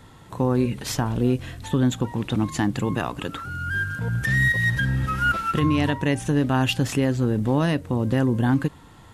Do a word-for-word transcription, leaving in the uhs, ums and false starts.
koji sali Studentskog kulturnog centra u Beogradu. Premijera predstave Bašta Sljezove boje po delu Branka